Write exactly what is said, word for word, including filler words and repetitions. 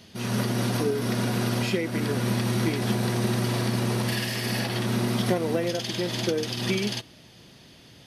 for shaping the piece. Just kind of lay it up against the piece.